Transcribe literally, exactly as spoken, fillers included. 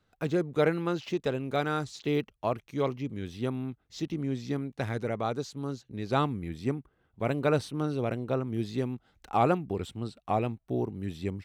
عجٲیِب گھرن منٛز چھِ Telangana state archaeology museum, city museum تہٕ حیدرآبادس منٛز نظام میوزیم، ورنگلس منٛز ورنگل میوزیم تہٕ عالم پورَس منٛز عالم پور میوزیم۔